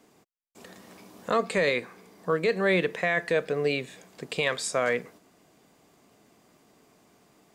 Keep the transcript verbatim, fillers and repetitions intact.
Okay, we're getting ready to pack up and leave the campsite.